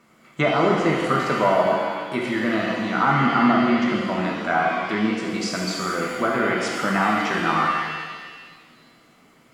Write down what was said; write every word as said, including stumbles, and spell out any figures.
Yeah, I would say first of all, if you're gonna, you know, I'm I'm a huge component that there needs to be some sort of, whether it's pronounced or not,